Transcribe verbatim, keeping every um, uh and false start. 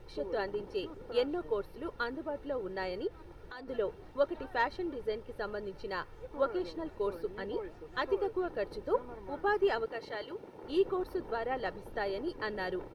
భవిష్యత్తు అందించే ఎన్నో కోర్సులు అందుబాటులో ఉన్నాయని, అందులో ఒకటి ఫ్యాషన్ డిజైన్ కి సంబంధించిన వొకేషనల్ కోర్సు అని, అతి తక్కువ ఖర్చుతో ఉపాధి అవకాశాలు ఈ కోర్సు ద్వారా లభిస్తాయని అన్నారు.